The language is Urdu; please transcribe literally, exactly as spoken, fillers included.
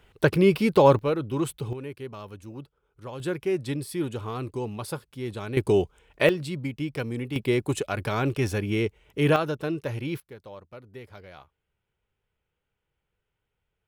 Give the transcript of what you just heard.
تکنیکی طور پر درست ہونے کے باوجود، راجر کے جنسی رجحان کو مسخ کیے جانے کو L G B T community کے کچھ ارکان کے ذریعے ارادتاً تحریف کے طور پر دیکھا گیا۔